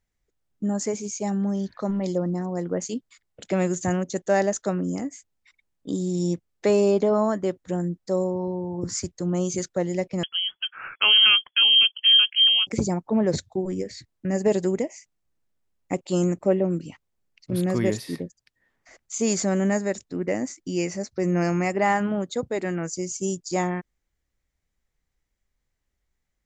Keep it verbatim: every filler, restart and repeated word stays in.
No sé si sea muy comelona o algo así, porque me gustan mucho todas las comidas. Y, pero de pronto, si tú me dices cuál es la que no, que se llama como los cuyos, unas verduras aquí en Colombia. Son Los unas cuyes. verduras. Sí, son unas verduras y esas pues no me agradan mucho, pero no sé si ya